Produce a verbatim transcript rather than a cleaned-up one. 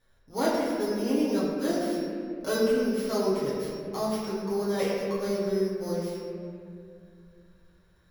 "What is the meaning of this, O King Soldiers?" asked Angola in a quavering voice.